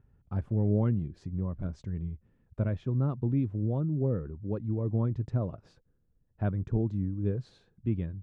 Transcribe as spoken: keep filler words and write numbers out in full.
I forewarn you, Signor Pastrini, that I shall not believe one word of what you are going to tell us. Having told you this, begin.